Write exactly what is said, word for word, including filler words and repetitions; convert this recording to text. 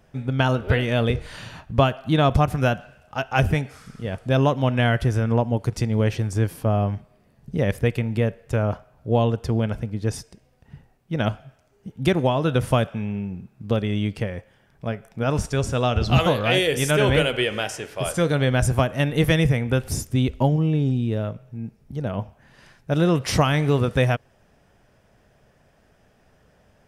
the mallet pretty early. But, you know, apart from that, I, I think, yeah, there are a lot more narratives and a lot more continuations if, um, yeah, if they can get uh, Wilder to win. I think you just, you know, get Wilder to fight in bloody U K. Like, that'll still sell out as well, I mean, right? It's you know still I mean? going to be a massive fight. It's still going to be a massive fight. And if anything, that's the only, uh, you know, that little triangle that they have.